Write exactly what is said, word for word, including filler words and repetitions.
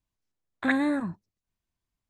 อ้าว